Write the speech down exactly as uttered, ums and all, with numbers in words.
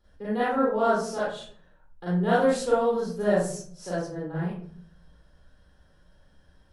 There never was such another stroll as this, says Midnight.